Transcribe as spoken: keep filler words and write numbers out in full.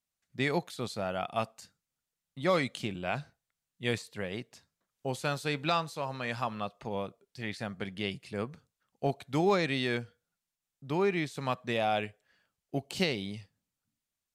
Det är också så här att jag är ju kille, jag är straight. Och sen så ibland så har man ju hamnat på till exempel gayklubb. Och då är det ju, då är det ju som att det är okej